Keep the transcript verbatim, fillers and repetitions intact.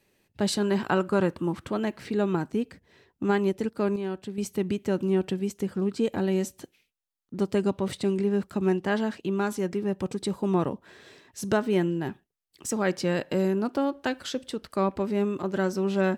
pasionych algorytmów. Członek Philomatic ma nie tylko nieoczywiste bity od nieoczywistych ludzi, ale jest do tego powściągliwy w komentarzach i ma zjadliwe poczucie humoru. Zbawienne. Słuchajcie, no to tak szybciutko powiem od razu, że